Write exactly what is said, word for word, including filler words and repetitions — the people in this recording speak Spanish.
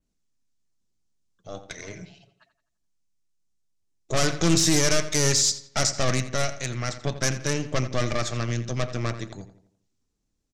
Ok. ¿Cuál considera que es hasta ahorita el más potente en cuanto al razonamiento matemático?